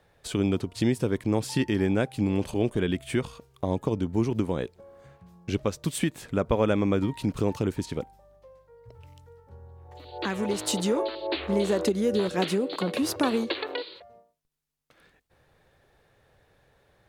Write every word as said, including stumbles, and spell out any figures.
sur une note optimiste avec Nancy et Léna qui nous montreront que la lecture a encore de beaux jours devant elle. Je passe tout de suite la parole à Mamadou qui nous présentera le festival. À vous les studios, les ateliers de Radio Campus Paris.